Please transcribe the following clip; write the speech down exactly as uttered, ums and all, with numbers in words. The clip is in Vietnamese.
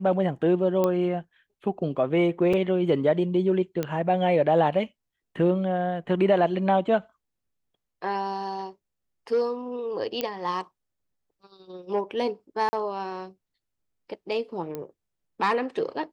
ba mươi tháng tư vừa rồi Phúc cũng có về quê rồi dẫn gia đình đi du lịch được hai ba ngày ở Đà Lạt đấy. Thương ờ, Thương đi Đà Lạt lần nào chưa? À, Thương mới đi Đà Lạt ừm, một lần vào à, cách đây khoảng ba năm trước á.